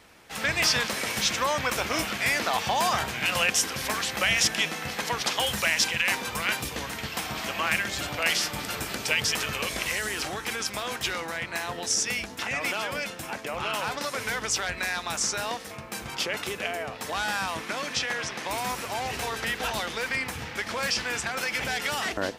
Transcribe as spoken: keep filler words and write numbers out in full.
Finishing strong with the hoop and the harm. Well, it's the first basket, first home basket ever, right, for the Miners. His base takes it to the hoop. Gary is working his mojo right now. We'll see. Can he do it? I don't know. I'm a little bit nervous right now myself. Check it out. Wow, no chairs involved. All four people are living. The question is, how do they get back up? All right.